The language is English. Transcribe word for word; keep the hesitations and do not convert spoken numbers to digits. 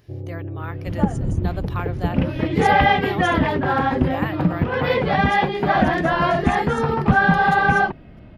there in the market is, is another part of that. Is there anything else that you would add or inquire about?